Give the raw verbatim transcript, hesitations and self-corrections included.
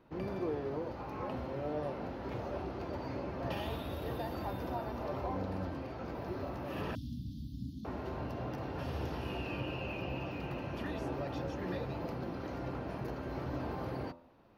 있는 거예요. 네, 일단 가져가는 거고. Three selections remaining.